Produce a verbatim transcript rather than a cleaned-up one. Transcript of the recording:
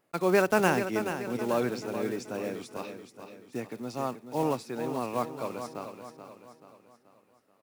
Saako vielä tänäänkin, kun me tullaan yhdessä tänne ylistää Jeesusta. Tiedätkö, että me saan olla siinä Jumalan rakkaudessa.